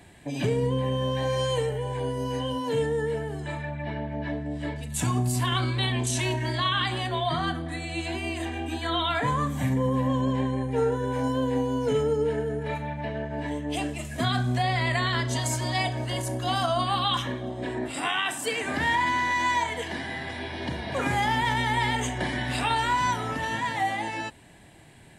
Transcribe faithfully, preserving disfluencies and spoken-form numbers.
You, you two-time and cheap lying would be. You're a fool if you thought that I'd just let this go. I see red, red, oh red.